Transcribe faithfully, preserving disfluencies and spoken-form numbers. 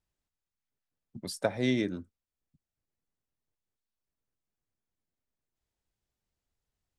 مستحيل.